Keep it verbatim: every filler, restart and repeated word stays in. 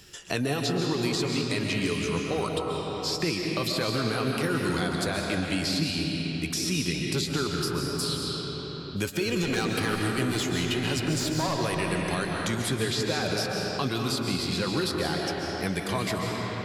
Announcing the release of the N G O's report, State of Southern Mountain Caribou Habitat in B C, Exceeding Disturbance Limits. The fate of the mountain caribou in this region has been spotlighted in part due to their status under the Species at Risk Act and the controversy